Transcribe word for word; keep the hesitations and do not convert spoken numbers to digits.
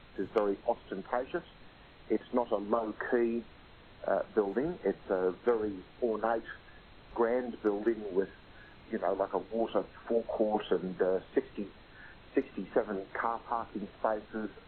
is very ostentatious. It's not a low-key uh, building. It's a very ornate, grand building with, you know, like a water forecourt and uh, sixty, sixty-seven car parking spaces,